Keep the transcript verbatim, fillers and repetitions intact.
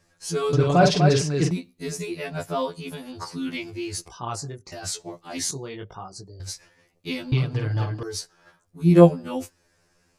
So the question is, is the, is the N F L even including these positive tests or isolated positives in, in their numbers? We don't know.